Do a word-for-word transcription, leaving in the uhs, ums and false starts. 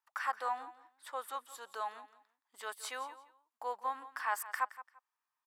खादं सजुब जुदं जचिउ गबम खासखाप